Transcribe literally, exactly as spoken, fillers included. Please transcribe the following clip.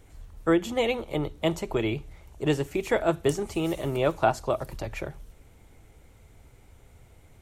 Originating in antiquity, it is a feature of Byzantine and Neoclassical architecture.